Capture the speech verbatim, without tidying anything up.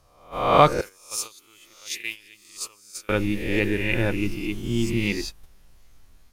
Факторы, способствующие поощрению заинтересованности в ядерной энергетике, не изменились.